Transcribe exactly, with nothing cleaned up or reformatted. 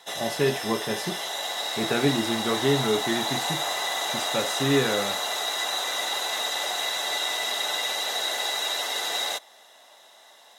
français, tu vois, classique, et t'avais les Hunger Games PvP suite qui se passaient... Euh...